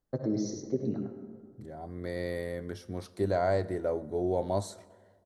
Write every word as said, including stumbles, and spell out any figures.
هات لي السكتنا. يا عم مش مشكلة، عادي لو جوه مصر.